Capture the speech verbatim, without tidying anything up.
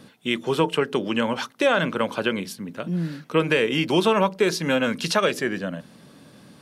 이 고속철도 운영을 확대하는 그런 과정이 있습니다. 음. 그런데 이 노선을 확대했으면은 기차가 있어야 되잖아요.